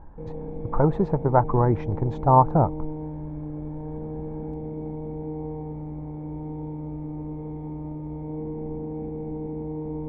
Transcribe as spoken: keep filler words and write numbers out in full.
the process of evaporation can start up.